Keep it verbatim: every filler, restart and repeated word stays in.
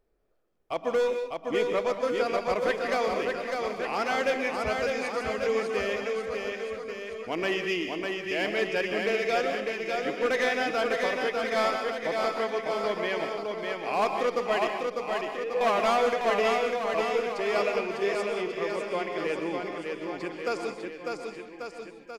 అప్పుడు అప్పుడు ఈ ప్రభుత్వం చాలా పర్ఫెక్ట్ గా ఉంది. ఆనాడే మీరు శ్రద్ధ తీసుకుని ఉంటే మొన్న ఇది మొన్న ఇది డ్యామేజ్ జరిగి ఉండేది కాదు. ఇప్పటికైనా దాన్ని పర్ఫెక్ట్ గా కొత్త ప్రభుత్వంలో మేము మేము ఆతృత పడి పడి హడావుడి పడి చేయాలనే ఉద్దేశం ఈ ప్రభుత్వానికి లేదు. చిత్తశుద్ధి చిత్తశుద్ధి చిత్తశుద్ధి